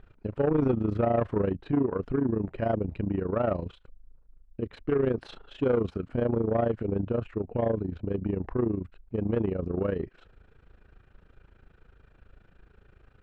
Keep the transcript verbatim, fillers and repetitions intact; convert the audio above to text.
If only the desire for a two or three room cabin can be aroused, experience shows that family life and industrial qualities may be improved in many other ways.